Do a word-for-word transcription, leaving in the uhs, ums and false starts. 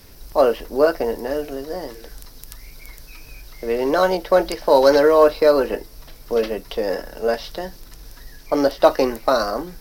I was working at Knowsley then. It was in nineteen twenty-four when the road shows it was at uh, Leicester, on the Stocking Farm.